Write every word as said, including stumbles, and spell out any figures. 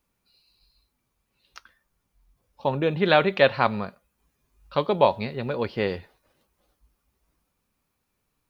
ของเดือนที่แล้วที่แกทำอ่ะเขาก็บอกเงี้ยยังไม่โอเค